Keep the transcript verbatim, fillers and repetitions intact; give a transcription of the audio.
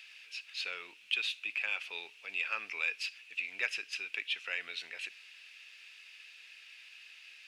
So just be careful when you handle it. If you can get it to the picture framers and get it